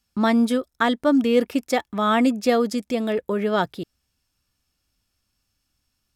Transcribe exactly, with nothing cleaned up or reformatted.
മഞ്ജു അല്പം ദീർഘിച്ച വാണിജ്യൗചിത്യങ്ങൾ ഒഴിവാക്കി